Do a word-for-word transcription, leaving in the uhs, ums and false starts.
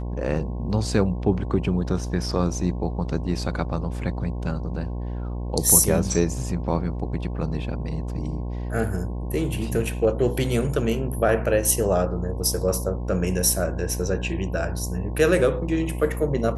é, não ser um público de muitas pessoas e por conta disso acabar não frequentando, né? Ou porque Sim, às sim. vezes envolve um pouco de planejamento e, Aham, entendi. Então, enfim. tipo, a tua opinião também vai para esse lado, né? Você gosta também dessa, dessas atividades, né? O que é legal porque a gente pode combinar